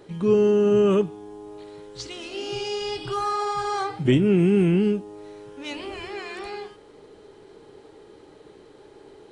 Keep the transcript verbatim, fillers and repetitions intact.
Go Shri Go Bin